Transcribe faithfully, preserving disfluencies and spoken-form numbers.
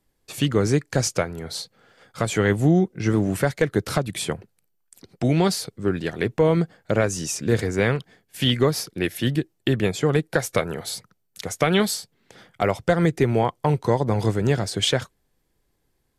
Figos et castaños. Rassurez-vous, je vais vous faire quelques traductions. Pumos veut dire les pommes, rasis les raisins, figos les figues et bien sûr les castaños. Castaños? Alors permettez-moi encore d'en revenir à ce cher